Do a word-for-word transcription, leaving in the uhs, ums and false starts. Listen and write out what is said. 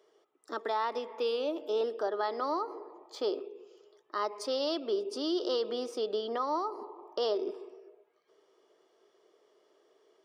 આપણે આ રીતે એલ કરવાનો છે. આ છે બીજી એબીસીડીનો એલ.